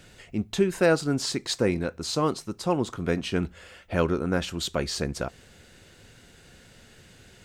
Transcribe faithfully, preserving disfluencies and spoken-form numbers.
in two thousand sixteen at the Science of the Tunnels convention held at the National Space Centre.